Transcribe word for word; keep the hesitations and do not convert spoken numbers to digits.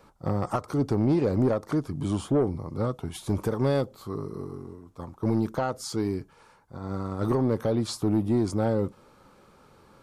открытом мире, а мир открытый, безусловно, да, то есть интернет, там, коммуникации, огромное количество людей знают